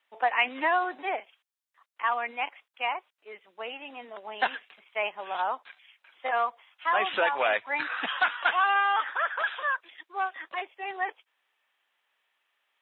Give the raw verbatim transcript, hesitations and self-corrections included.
But I know this. Our next guest is waiting in the wings to say hello. So how nice about segue. We bring... uh, well, I say let's